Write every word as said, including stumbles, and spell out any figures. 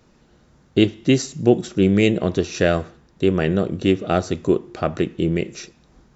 if these books remain on the shelf they might not give us A good public image